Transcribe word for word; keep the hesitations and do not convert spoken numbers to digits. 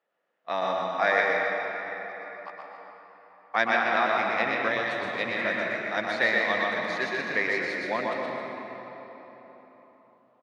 Um, I I'm not knocking any brands from any country. I'm saying on a consistent basis, one